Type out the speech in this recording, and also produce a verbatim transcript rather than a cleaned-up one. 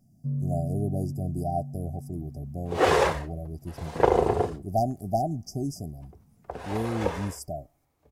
You know, everybody's gonna be out there, hopefully with their boat or whatever. If I'm if I'm chasing them, where would you start?